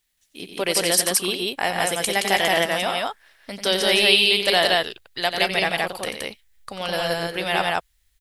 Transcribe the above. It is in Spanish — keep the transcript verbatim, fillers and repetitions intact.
y por eso la escogí, además de que la carrera era nueva. Entonces ahí literal, la primera me la corté, como la, la primera.